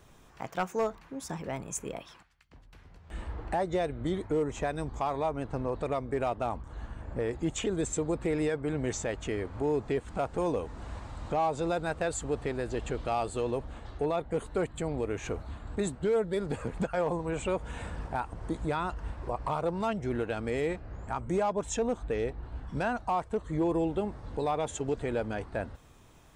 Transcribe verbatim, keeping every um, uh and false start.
Ətraflı müsahibəni izləyək. Əgər bir ölkənin parlamentində oturan bir adam iki ildir sübut eləyə bilmirsə ki, bu deputat olub, qazilər nətər sübut eləyəcək ki, qazi olub, onlar qırx dörd gün vuruşub. Biz dörd il, dörd ay olmuşuq. Yəni, arımdan gülürəm, yəni, biabırçılıqdır. Mən artıq yoruldum bunlara sübut eləməkdən.